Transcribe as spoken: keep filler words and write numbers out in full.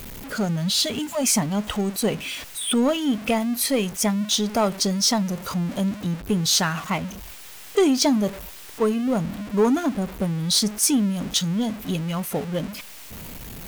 可能是因为想要脱罪，所以干脆将知道真相的童恩一并杀害。对于这样的推论，罗纳德本人是既没有承认也没有否认。